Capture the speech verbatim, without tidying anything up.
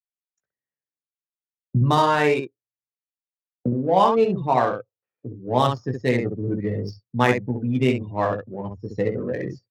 My longing heart wants to say the Blue Jays. My bleeding heart wants to say the Rays.